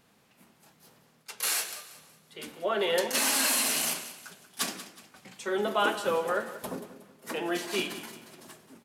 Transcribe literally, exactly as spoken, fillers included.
Take one end, turn the box over, and repeat.